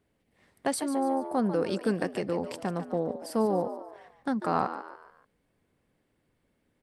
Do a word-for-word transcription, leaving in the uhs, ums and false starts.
私も今度行くんだけど、北の方。そう。なんか、